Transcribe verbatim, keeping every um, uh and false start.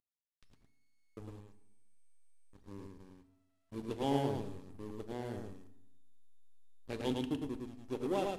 le grand, le grand, la grande troupe du roi